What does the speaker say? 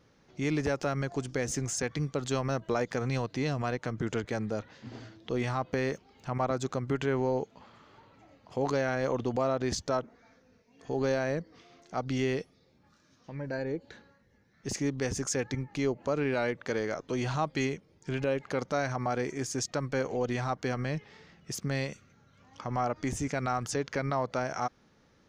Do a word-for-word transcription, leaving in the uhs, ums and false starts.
ये ले जाता है हमें कुछ बेसिक सेटिंग पर जो हमें अप्लाई करनी होती है हमारे कंप्यूटर के अंदर। तो यहाँ पे हमारा जो कंप्यूटर है वो हो गया है और दोबारा रिस्टार्ट हो गया है। अब ये हमें डायरेक्ट इसकी बेसिक सेटिंग के ऊपर रिडायरेक्ट करेगा। तो यहाँ पे रिडायरेक्ट करता है हमारे इस सिस्टम पे और यहाँ पे हमें इसमें हमारा पीसी का नाम सेट करना होता है।